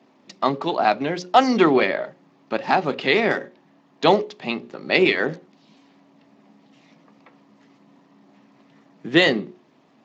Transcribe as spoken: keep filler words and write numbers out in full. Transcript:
Uncle Abner's underwear. But have a care. Don't paint the mayor. Then